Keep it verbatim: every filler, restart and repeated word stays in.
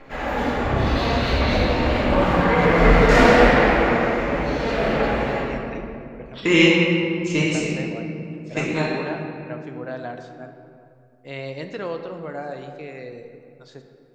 Sí, sí, Bastante, sí. bueno, gran Sí, me acuerdo. figura, gran figura del Arsenal. Eh, entre otros, ¿verdad? Ahí que, no sé